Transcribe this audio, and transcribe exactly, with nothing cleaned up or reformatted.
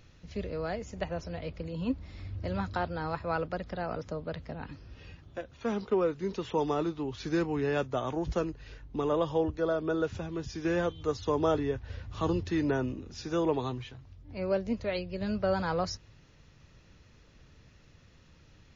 fir ay saddexdaas nooc ay kala yihiin ilmaha qaarna wax waa la bari karaa waa la tababari karaa fahamka waalidiinta Soomaalidu sidee buu yahay hadda aruurtan ma la hawlgalaa ma la fahma sidee hadda Soomaaliya xaruntiinan sidee ula macaamisha ee waalidiintu ay gelin badan loo